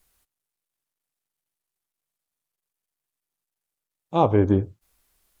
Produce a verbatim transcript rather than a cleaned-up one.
Ah, vedi.